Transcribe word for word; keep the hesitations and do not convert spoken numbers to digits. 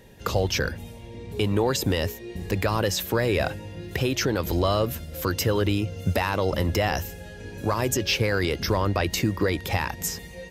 Culture. In Norse myth, the goddess Freya, patron of love, fertility, battle, and death, rides a chariot drawn by two great cats.